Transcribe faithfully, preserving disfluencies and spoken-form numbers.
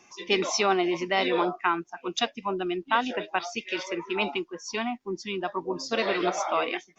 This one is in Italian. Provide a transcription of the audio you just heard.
Tensione, desiderio, mancanza, concetti fondamentali per far sì che il sentimento in questione funzioni da propulsore per una storia.